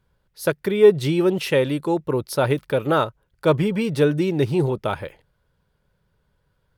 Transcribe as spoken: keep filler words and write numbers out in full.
सक्रिय जीवन शैली को प्रोत्साहित करना कभी भी जल्दी नहीं होता है।